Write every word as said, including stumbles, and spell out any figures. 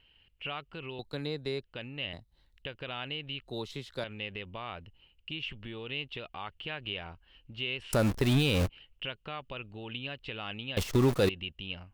Truck रोकने दे कन्नै टकराने दी कोशश करने दे बाद किश ब्यौरें च आखेआ गेआ जे संतरियें ट्रक्का पर गोलियां चलानियां शुरू करी दित्तियां।